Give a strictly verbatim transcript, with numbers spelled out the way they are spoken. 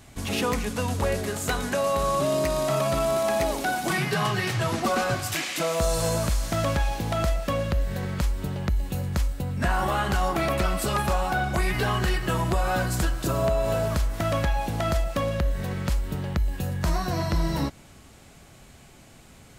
Show you the way, cause I know we don't need no words to talk. Now I know we've come so far, we don't need no words to talk.